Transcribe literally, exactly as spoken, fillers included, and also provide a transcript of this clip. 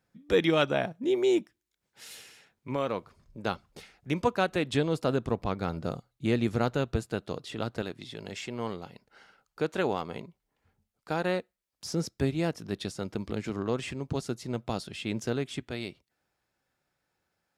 perioada aia. Nimic. Mă rog, da. Din păcate, genul ăsta de propagandă e livrată peste tot, și la televiziune, și în online, către oameni care sunt speriați de ce se întâmplă în jurul lor și nu pot să țină pasul și înțeleg și pe ei.